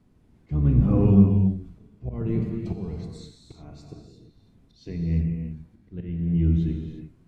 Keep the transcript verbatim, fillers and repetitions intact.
Coming home, a party of tourists passed us, singing, playing music.